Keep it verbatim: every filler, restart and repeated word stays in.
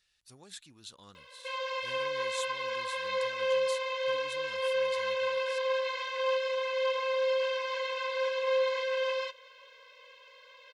Zawojski was honest. He had only a small dose of intelligence, but it was enough for his happiness.